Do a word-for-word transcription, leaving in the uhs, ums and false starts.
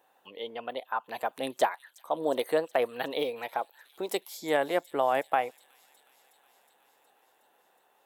ผมเองยังไม่ได้อัพนะครับเนื่องจากข้อมูลในเครื่องเต็มนั่นเองนะครับเพิ่งจะเคลียร์เรียบร้อยไป